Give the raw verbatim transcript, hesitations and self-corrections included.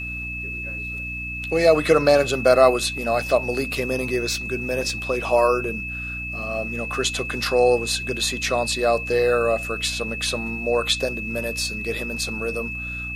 give the guys a... Well, yeah, we could have managed them better. I was, you know, I thought Malik came in and gave us some good minutes and played hard, and um, you know, Chris took control. It was good to see Chauncey out there uh, for some some more extended minutes and get him in some rhythm.